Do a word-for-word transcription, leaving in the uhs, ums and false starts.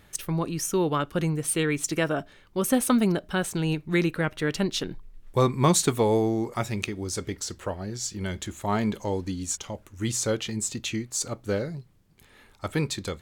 From what you saw while putting this series together, was there something that personally really grabbed your attention? Well, most of all, I think it was a big surprise, you know, to find all these top research institutes up there. I've been to